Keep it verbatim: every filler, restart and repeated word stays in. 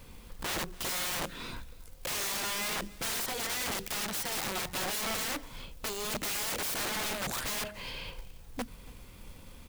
porque eh, más allá de dedicarse a la academia y de ser una mujer